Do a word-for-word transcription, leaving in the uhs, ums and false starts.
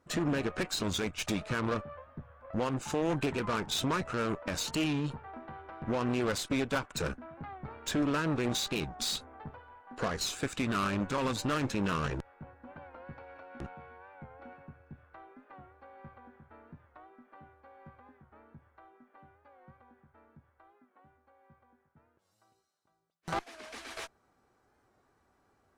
two megapixels H D camera, one four gigabytes micro S D, one U S B adapter, two landing skids. Price fifty-nine ninety-nine.